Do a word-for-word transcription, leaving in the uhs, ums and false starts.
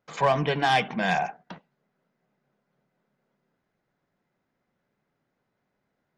From the nightmare.